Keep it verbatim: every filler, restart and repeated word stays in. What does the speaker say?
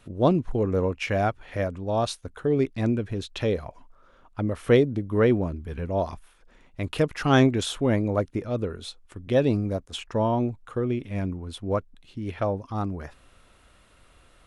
One poor little chap had lost the curly end of his tail. I'm afraid the gray one bit it off, and kept trying to swing like the others, forgetting that the strong curly end was what he held on with.